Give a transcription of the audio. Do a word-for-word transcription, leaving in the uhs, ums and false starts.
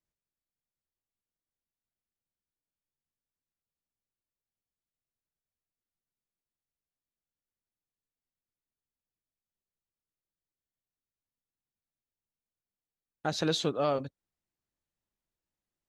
عسل اسود اه بت-